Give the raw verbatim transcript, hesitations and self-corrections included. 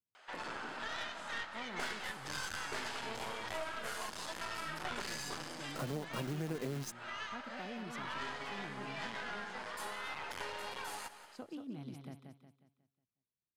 あのアニメの演出. Vaikuttaa ihmisen suhteen. Se on ihmeellistä.